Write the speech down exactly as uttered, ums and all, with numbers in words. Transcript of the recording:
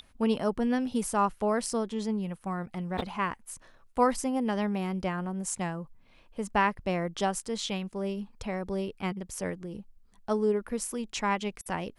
When he opened them, he saw four soldiers in uniform and red hats, forcing another man down on the snow, his back bare just as shamefully, terribly, and absurdly. A ludicrously tragic sight